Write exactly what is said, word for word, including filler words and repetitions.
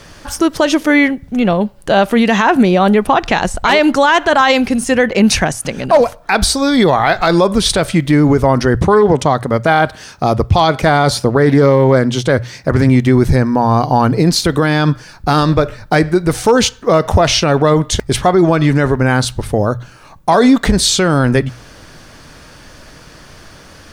Absolute pleasure for you, you know, uh, for you to have me on your podcast. I am glad that I am considered interesting enough. Oh, absolutely you are. I, I love the stuff you do with Andre Proulx. We'll talk about that. Uh, the podcast, the radio, and just uh, everything you do with him uh, on Instagram. Um, but I, the, the first uh, question I wrote is probably one you've never been asked before. Are you concerned that